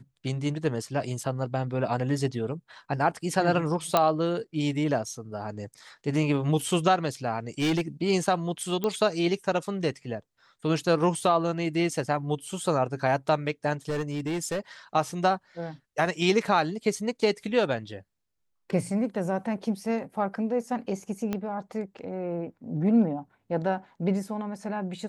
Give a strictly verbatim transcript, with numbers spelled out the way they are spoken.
bindiğimde de mesela insanlar ben böyle analiz ediyorum. Hani artık Hı insanların hı. ruh sağlığı iyi değil aslında hani. Dediğin gibi mutsuzlar mesela hani iyilik bir insan mutsuz olursa iyilik tarafını da etkiler. Sonuçta ruh sağlığın iyi değilse sen mutsuzsan artık hayattan beklentilerin iyi değilse aslında Evet. yani iyilik halini kesinlikle etkiliyor bence. Kesinlikle zaten kimse farkındaysan eskisi gibi artık e, gülmüyor. Ya da birisi ona mesela bir şey